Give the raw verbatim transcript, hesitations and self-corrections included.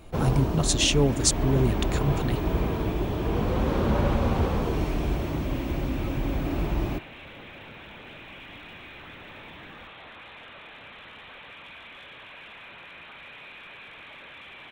I need not assure this brilliant company.